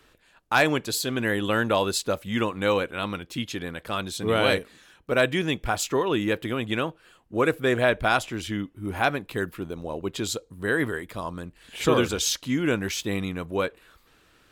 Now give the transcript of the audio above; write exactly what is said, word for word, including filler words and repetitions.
I went to seminary, learned all this stuff. You don't know it, and I'm going to teach it in a condescending right. way. But I do think pastorally, you have to go in, you know, what if they've had pastors who who haven't cared for them well, which is very, very common. Sure. So there's a skewed understanding of what